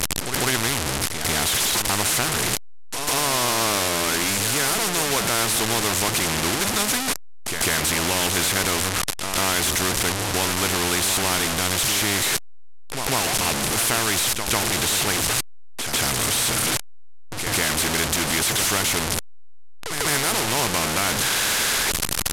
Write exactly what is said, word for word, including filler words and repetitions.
What do you mean? He asks. I'm a fairy. Uh, yeah, I don't know what that has to motherfucking do with nothing. Gamzee lolled his head over, eyes drooping, while literally sliding down his cheek. Well, uh, fairies don't need to sleep, Talos said. Gamzee made a dubious expression. Man, I don't know about that.